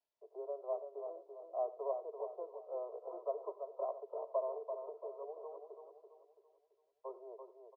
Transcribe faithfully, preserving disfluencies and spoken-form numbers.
jeden, dva, čtyři, a to vlastně počet velikost práce, která paralelně pasuje k jednomu tomu číslu. Hodně.